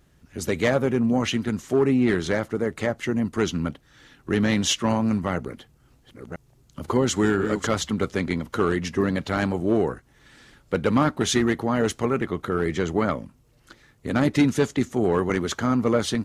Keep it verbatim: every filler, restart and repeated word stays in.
as they gathered in Washington forty years after their capture and imprisonment, remains strong and vibrant. Of course, we're accustomed to thinking of courage during a time of war, but democracy requires political courage as well. In nineteen fifty-four, when he was convalescing